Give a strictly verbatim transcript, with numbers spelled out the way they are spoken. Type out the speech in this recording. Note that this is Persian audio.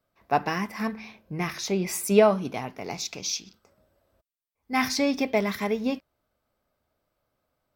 و بعد هم نقشه سیاهی در دلش کشید. نقشه‌ای که بالاخره یک